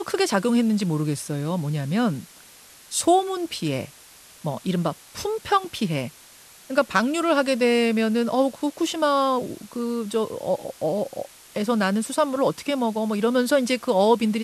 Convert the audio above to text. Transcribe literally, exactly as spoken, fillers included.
크게 작용했는지 모르겠어요. 뭐냐면 소문 피해, 뭐 이른바 품평 피해. 그러니까 방류를 하게 되면은 어 그 후쿠시마 그 저 어 어 에서 나는 수산물을 어떻게 먹어 뭐 이러면서 이제 그 어업인들이